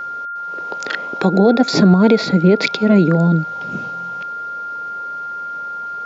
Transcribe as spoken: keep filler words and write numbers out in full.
погода в самаре советский район